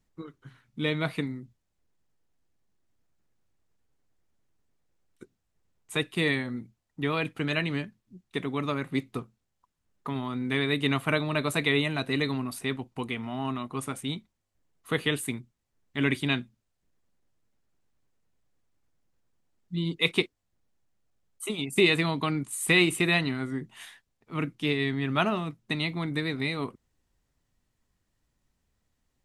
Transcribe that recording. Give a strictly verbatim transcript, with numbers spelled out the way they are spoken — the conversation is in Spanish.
La imagen. ¿Sabes que yo el primer anime que recuerdo haber visto, como en D V D, que no fuera como una cosa que veía en la tele, como no sé, pues Pokémon o cosas así, fue Hellsing, el original. Y es que, sí, sí, así como con seis siete años, así. Porque mi hermano tenía como el D V D, o